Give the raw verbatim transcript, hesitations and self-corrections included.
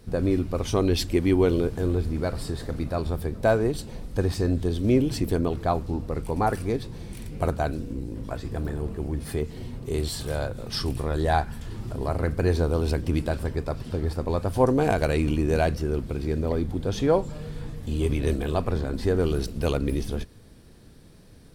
de mil persones que viuen en les diverses capitals afectades, tres-centes mil si fem el càlcul per comarques. Per tant, bàsicament el que vull fer és eh, subratllar la represa de les activitats d'aquesta plataforma, agrair el lideratge del president de la Diputació i, evidentment, la presència de l'administració.